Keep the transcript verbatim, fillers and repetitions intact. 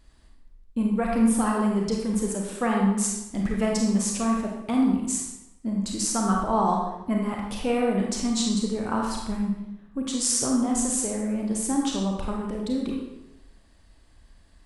in reconciling the differences of friends and preventing the strife of enemies, and to sum up all, in that care and attention to their offspring, which is so necessary and essential a part of their duty.